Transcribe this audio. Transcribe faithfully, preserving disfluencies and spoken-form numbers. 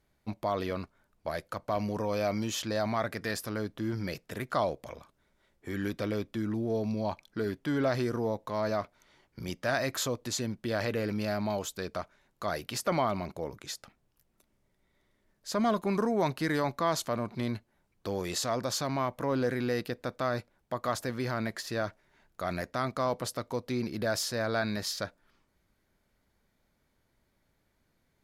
on paljon, vaikkapa muroja ja myslejä marketeista löytyy metrikaupalla. Hyllytä löytyy luomua, löytyy lähiruokaa ja mitä eksoottisempia hedelmiä ja mausteita kaikista maailmankolkista. Samalla kun ruoan kirjo on kasvanut, niin toisaalta samaa broilerileikettä tai pakastevihanneksia kannetaan kaupasta kotiin idässä ja lännessä.